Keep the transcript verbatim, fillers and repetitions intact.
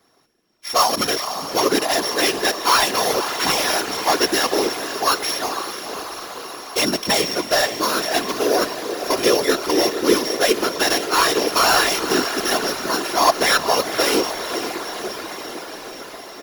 Solomon is quoted as saying that idle hands are the devil's workshop. In the case of that verse and the more familiar colloquial statement that an idle mind is the devil's workshop, they're both things.